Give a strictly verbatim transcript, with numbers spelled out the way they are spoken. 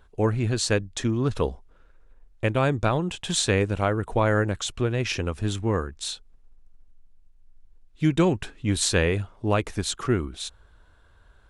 or he has said too little, and I am bound to say that I require an explanation of his words. You don't, you say, like this cruise.